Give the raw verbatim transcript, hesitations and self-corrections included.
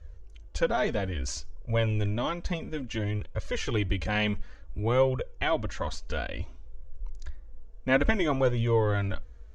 Today, that is, when the nineteenth of June officially became World Albatross Day. Now, depending on whether you're an